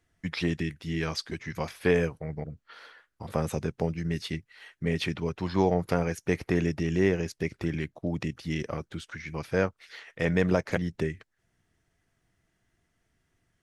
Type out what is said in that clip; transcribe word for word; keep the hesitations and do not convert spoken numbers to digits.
budget dédié à ce que tu vas faire. en- en- Enfin, ça dépend du métier. Mais tu dois toujours enfin respecter les délais, respecter les coûts dédiés à tout ce que tu vas faire et même la qualité.